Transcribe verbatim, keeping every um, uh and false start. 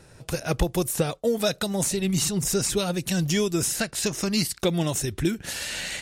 À propos de ça, on va commencer l'émission de ce soir avec un duo de saxophonistes comme on n'en sait plus.